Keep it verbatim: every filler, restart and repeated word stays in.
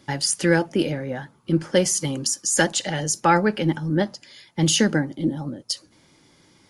lives throughout the area in place names such as Barwick-in-Elmet and Sherburn-in-Elmet.